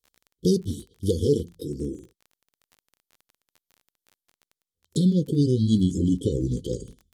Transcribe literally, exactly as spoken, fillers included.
Pepi ja Herkulu. Emäkuuden nimi oli Kaunotar.